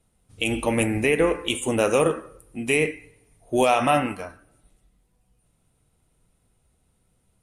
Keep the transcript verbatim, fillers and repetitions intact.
Encomendero y fundador de Huamanga.